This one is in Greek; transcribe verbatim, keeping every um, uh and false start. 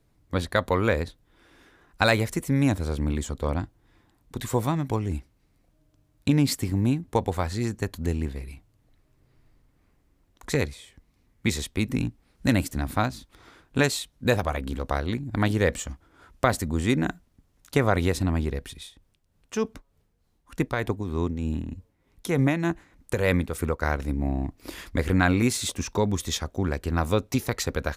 Βασικά πολλές, αλλά για αυτή τη μία θα σας μιλήσω τώρα, που τη φοβάμαι πολύ. Είναι η στιγμή που αποφασίζετε το delivery. Ξέρεις, είσαι σπίτι, δεν έχεις τι να φας, λες δεν θα παραγγείλω πάλι, θα μαγειρέψω. Πας στην κουζίνα και βαριέσαι να μαγειρέψεις. Τσουπ, χτυπάει το κουδούνι και εμένα τρέμει το φιλοκάρδι μου. Μέχρι να λύσεις τους κόμπους στη σακούλα και να δω τι θα ξεπεταχτεί